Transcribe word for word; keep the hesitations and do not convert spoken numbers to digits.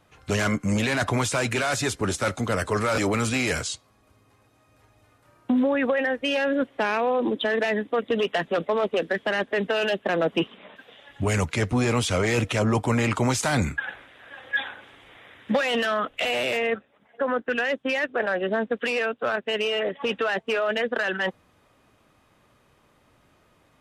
Doña Milena, ¿cómo está? Y gracias por estar con Caracol Radio. Buenos días. Muy buenos días, Gustavo. Muchas gracias por tu invitación. Como siempre, estar atento de nuestra noticia. Bueno, ¿qué pudieron saber? ¿Qué habló con él? ¿Cómo están? Bueno, eh, como tú lo decías, bueno, ellos han sufrido toda serie de situaciones realmente